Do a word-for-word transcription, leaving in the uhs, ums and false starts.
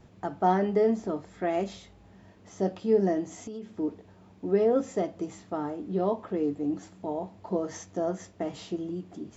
abundance of fresh, succulent seafood will satisfy your cravings for coastal specialties.